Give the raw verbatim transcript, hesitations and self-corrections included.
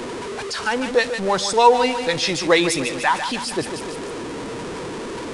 a tiny bit more slowly, then she's raising it. That keeps the